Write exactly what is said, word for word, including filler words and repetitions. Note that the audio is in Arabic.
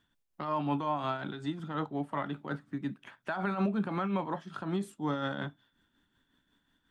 اه موضوع آه، لذيذ، خلي بالك بيوفر عليك وقت كتير جدا. انت عارف ان انا ممكن كمان ما بروحش الخميس و...